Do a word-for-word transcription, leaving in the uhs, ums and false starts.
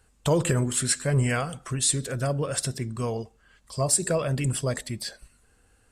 Tolkien with his Quenya pursued a double aesthetic goal: classical and inflected.